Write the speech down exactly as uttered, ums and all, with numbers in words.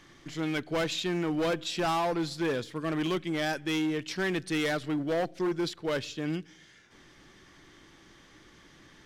Answering the question, what child is this? We're going to be looking at the Trinity as we walk through this question.